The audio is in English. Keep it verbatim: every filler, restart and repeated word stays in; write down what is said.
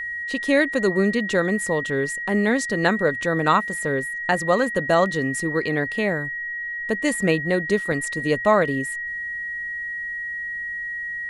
She cared for the wounded German soldiers and nursed a number of German officers, as well as the Belgians who were in her care. But this made no difference to the authorities.